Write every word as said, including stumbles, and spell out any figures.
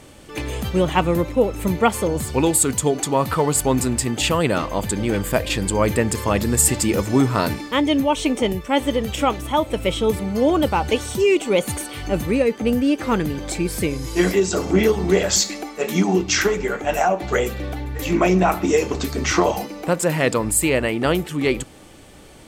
We'll have a report from Brussels. We'll also talk to our correspondent in China after new infections were identified in the city of Wuhan. And in Washington, President Trump's health officials warn about the huge risks of reopening the economy too soon. There is a real risk that you will trigger an outbreak that you may not be able to control. That's ahead on C N A nine thirty-eight.